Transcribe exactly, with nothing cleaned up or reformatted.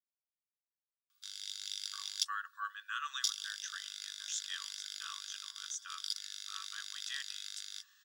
Fire department, not only with their training and their skills and knowledge and all that stuff, uh, but we do need